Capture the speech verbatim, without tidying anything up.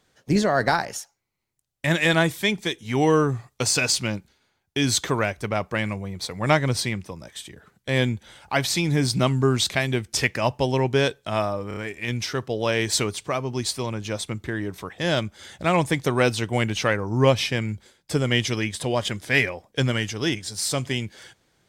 These are our guys. And and I think that your assessment is correct about Brandon Williamson. We're not going to see him till next year. And I've seen his numbers kind of tick up a little bit uh, in triple A, so it's probably still an adjustment period for him. And I don't think the Reds are going to try to rush him to the major leagues to watch him fail in the major leagues. It's something